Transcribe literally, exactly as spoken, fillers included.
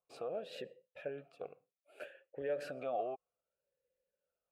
십팔 절 구약 성경